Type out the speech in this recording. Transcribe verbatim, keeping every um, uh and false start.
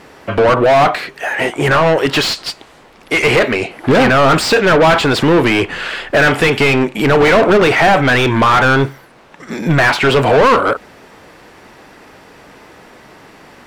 boardwalk, you know, it just, it hit me. Yeah. You know, I'm sitting there watching this movie, and I'm thinking, you know, we don't really have many modern masters of horror.